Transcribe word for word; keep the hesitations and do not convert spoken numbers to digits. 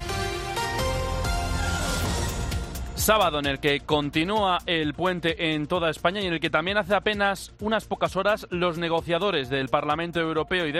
Sábado en el que continúa el puente en toda España y en el que también hace apenas unas pocas horas los negociadores del Parlamento Europeo y de